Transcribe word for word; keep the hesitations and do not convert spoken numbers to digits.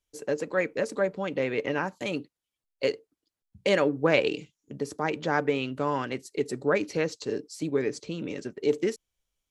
That's a great, that's a great point, David. And I think it, in a way, despite Ja being gone, it's it's a great test to see where this team is. If, if this